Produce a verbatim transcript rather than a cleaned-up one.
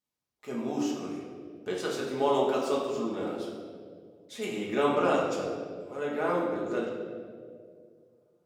Che muscoli! Pensa se ti mola un cazzotto sul naso. Sì, gran braccia, ma le gambe...